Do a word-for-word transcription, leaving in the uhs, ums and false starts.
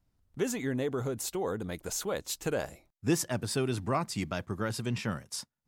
Visit your neighborhood store to make the switch today. This episode is brought to you by Progressive Insurance.